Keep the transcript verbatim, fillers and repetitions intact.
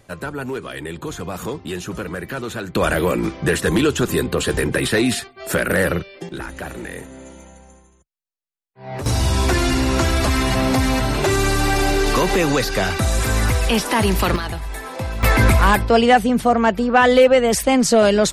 La tabla nueva en el Coso Bajo y en Supermercados Alto Aragón. Desde mil ochocientos setenta y seis, Ferrer, la carne. COPE Huesca. Estar informado. Actualidad informativa, leve descenso en los